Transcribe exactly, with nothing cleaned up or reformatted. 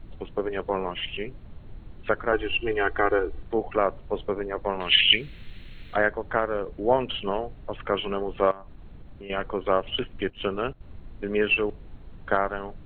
pozbawienia wolności. Za kradzież mienia karę dwóch lat pozbawienia wolności, a jako karę łączną oskarżonemu za niejako za wszystkie czyny wymierzył karę